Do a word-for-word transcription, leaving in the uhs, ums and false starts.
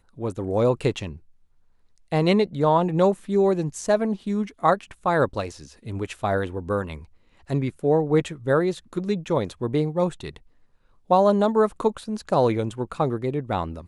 was the royal kitchen, and in it yawned no fewer than seven huge arched fireplaces in which fires were burning, and before which various goodly joints were being roasted, while a number of cooks and scullions were congregated round them.